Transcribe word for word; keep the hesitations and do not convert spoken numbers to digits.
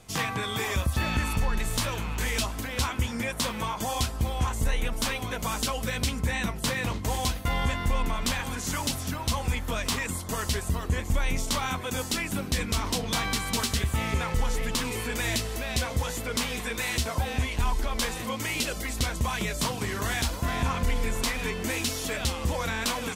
chandeliers. This word is so clear, I mean it to my heart. I say I'm sanctified, so that means that I'm set apart. Meant for my master's shoes, only for his purpose. If I ain't striving to please him, then my whole life is worthless. Now what's the use in that? Now what's the means in that? The only outcome is for me to be smashed by his holy wrath. I mean this indignation poured out on this